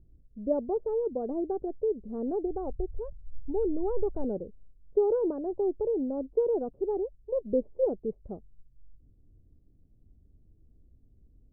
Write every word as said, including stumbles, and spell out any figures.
ବ୍ୟବସାୟ ବଢ଼ାଇବା ପ୍ରତି ଧ୍ୟାନ ଦେବା ଅପେକ୍ଷା ମୋ ନୂଆ ଦୋକାନରେ ଚୋରମାନଙ୍କ ଉପରେ ନଜର ରଖିବାରେ ମୁଁ ବେଶୀ ଅତିଷ୍ଠ।